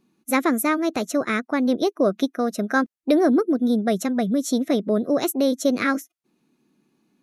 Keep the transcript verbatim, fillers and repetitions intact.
Giá vàng giao ngay tại châu Á qua niêm yết của Kiko chấm com đứng ở mức một nghìn bảy trăm bảy mươi chín phẩy bốn u ét đê trên ounce.